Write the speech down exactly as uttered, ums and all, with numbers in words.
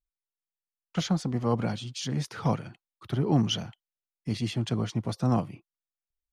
Proszę sobie wyobrazić, że jest chory, który umrze, jeśli się czegoś nie postanowi.